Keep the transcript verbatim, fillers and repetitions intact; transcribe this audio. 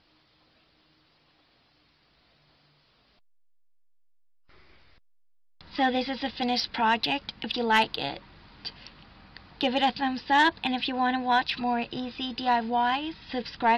So this is a finished project. If you like it, give it a thumbs up, and if you want to watch more easy D I Ys, subscribe